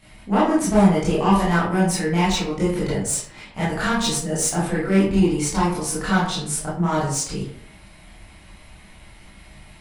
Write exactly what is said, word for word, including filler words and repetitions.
Woman's vanity often outruns her natural diffidence, and the consciousness of her great beauty stifles the conscience of modesty.